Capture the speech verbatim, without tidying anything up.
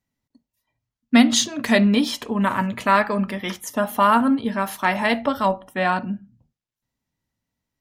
Menschen können nicht ohne Anklage und Gerichtsverfahren ihrer Freiheit beraubt werden.